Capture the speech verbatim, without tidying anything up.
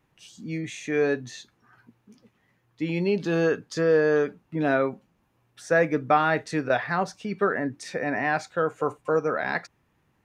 you should, do you need to, to you know, say goodbye to the housekeeper and, and ask her for further access?